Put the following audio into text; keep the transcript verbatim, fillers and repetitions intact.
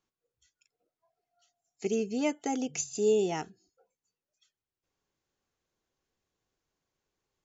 Привет, Алексея!